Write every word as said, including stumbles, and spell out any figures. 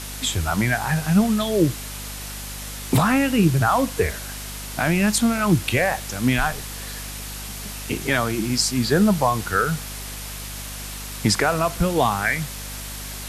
I mean, I, I don't know why are they even out there. I mean, that's what I don't get. I mean, I, you know, he's he's in the bunker. He's got an uphill lie.